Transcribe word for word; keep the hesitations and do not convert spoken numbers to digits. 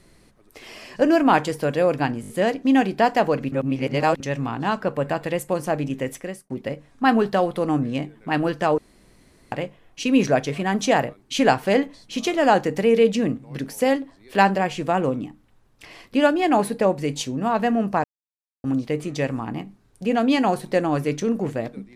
În urma acestor reorganizări, minoritatea vorbitoră de la germană a căpătat responsabilități crescute, mai multă autonomie, mai multă autonomie și mijloace financiare, și la fel și celelalte trei regiuni, Bruxelles, Flandra și Valonia. Din o mie nouă sute optzeci și unu avem un parlament al comunității germane, din o mie nouă sute nouăzeci un guvern,